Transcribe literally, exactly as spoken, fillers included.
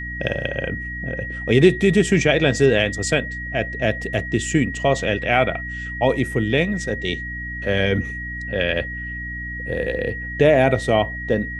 Øh, øh, og ja, det, det, det synes jeg et eller andet sted er interessant, at, at, at det syn trods alt er der. Og i forlængelse af det, øh, øh, øh, der er der så den